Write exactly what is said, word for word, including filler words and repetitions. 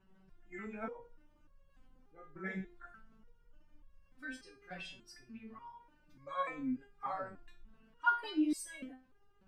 You know, the blink. First impressions can be wrong. Mine aren't. How can you say that?